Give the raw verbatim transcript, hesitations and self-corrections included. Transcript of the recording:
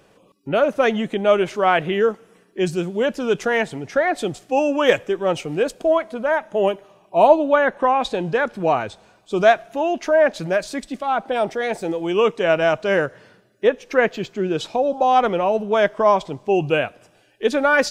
Another thing you can notice right here is the width of the transom. The transom's full width. It runs from this point to that point all the way across and depth-wise. So that full transom, that sixty-five pound transom that we looked at out there, it stretches through this whole bottom and all the way across in full depth. It's a nice